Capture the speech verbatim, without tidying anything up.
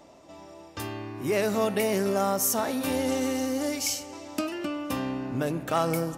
Yehodela sayesh Menkal